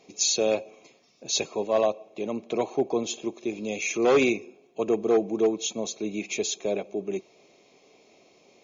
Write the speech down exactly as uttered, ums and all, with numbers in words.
se chovala jenom trochu konstruktivně, šlo jí o dobrou budoucnost lidí v České republice.